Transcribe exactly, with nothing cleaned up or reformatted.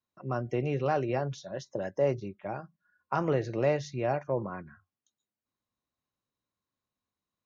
a mantenir l'aliança estratègica amb l'Església romana.